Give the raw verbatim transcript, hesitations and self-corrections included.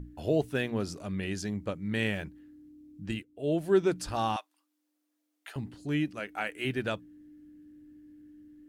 The whole thing was amazing, but man, the over the top, complete, like I ate it up